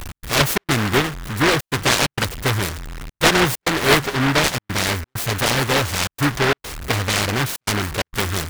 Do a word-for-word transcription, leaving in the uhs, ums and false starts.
ایسے منظر جو استطاعت رکھتے ہیں تنزل ایک عمدہ انداز میں سجائے گئے ہاتھی کو تہوار میں شامل کرتے ہیں.